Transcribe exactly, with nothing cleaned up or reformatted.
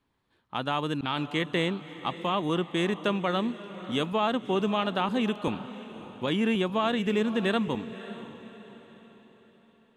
அதாவது நான் கேட்டேன், அப்பா, ஒரு பேரித்தம்பழம் எவ்வாறு போதுமானதாக இருக்கும்? வயிறு எவ்வாறு இதிலிருந்து நிரம்பும்?